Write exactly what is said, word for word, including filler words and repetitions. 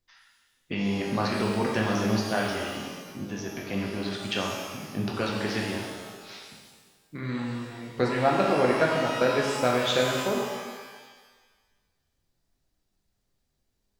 Eh, más que todo por temas de nostalgia y desde pequeño que los he escuchado. En tu caso, ¿qué sería? Mm, pues mi banda favorita como tal es Avenged Sevenfold.